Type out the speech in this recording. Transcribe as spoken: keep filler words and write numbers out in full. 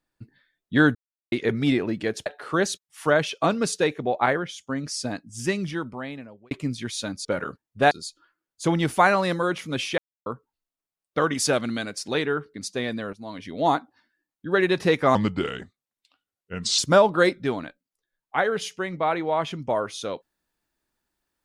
your day immediately gets that crisp, fresh, unmistakable Irish Spring scent, zings your brain and awakens your sense better. That's so when you finally emerge from the shower, thirty-seven minutes later, you can stay in there as long as you want, you're ready to take on the day and smell great doing it. Irish Spring Body Wash and Bar Soap.